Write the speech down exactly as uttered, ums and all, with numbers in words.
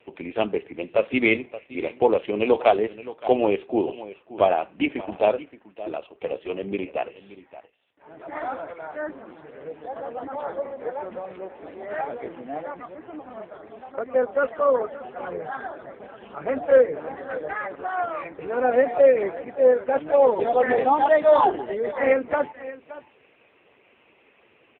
utilizan vestimenta civil y las poblaciones locales como escudo para dificultar las operaciones militares. Agente, señora agente, quite el casco. Con el nombre, el casco.